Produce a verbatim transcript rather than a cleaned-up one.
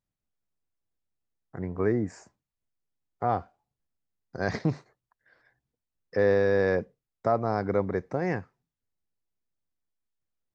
Era inglês? Ah, é. É, tá na Grã-Bretanha?